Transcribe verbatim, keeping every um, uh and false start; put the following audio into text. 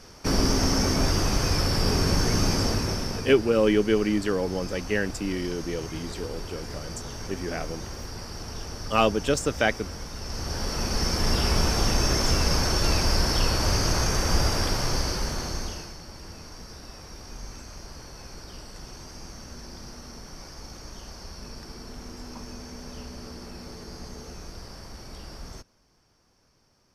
It will. You'll be able to use your old ones. I guarantee you you'll be able to use your old Joe kinds if you have them. Uh, but just the fact that